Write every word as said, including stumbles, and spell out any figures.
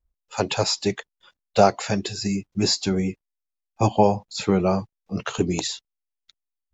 Fantastik, Dark Fantasy, Mystery, Horror, Thriller und Krimis.